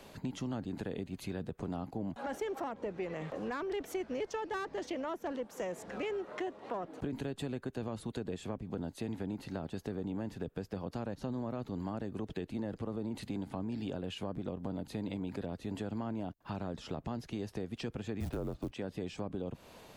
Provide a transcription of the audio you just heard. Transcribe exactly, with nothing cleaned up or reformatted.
niciuna dintre edițiile de până acum. Mă simt foarte bine. N-am lipsit niciodată și nu o să lipsesc. Vin cât pot. Printre cele câteva sute de șvabi bănățeni veniți la acest eveniment de peste hotare s-a numărat un mare grup de tineri proveniți din familii ale șvabilor bănățeni emigrați în Germania. Harald Schlapanski este vicepreședintele Asociației Șvabilor.